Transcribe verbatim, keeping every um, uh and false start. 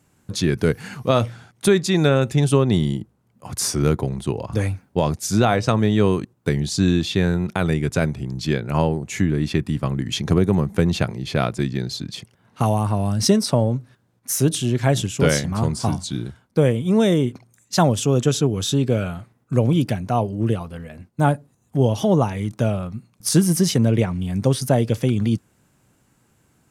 解对，呃，最近呢，听说你辞了工作啊，对，往职涯上面又等于是先按了一个暂停键，然后去了一些地方旅行，可不可以跟我们分享一下这件事情？好啊，好啊，先从辞职开始说起吗？从辞职，对，因为像我说的，就是我是一个容易感到无聊的人。那我后来的辞职之前的两年都是在一个非盈利